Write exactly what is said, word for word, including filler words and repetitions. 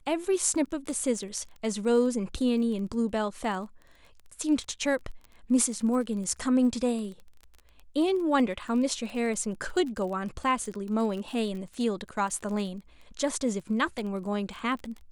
Every snip of the scissors, as Rose and Peony and Bluebell fell, seemed to chirp, "Missus Morgan is coming today." Anne wondered how Mister Harrison could go on placidly mowing hay in the field across the lane, just as if nothing were going to happen.